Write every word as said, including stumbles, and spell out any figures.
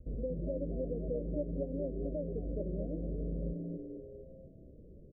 Bekledik burada. Çok yani eskiden çıkıyor.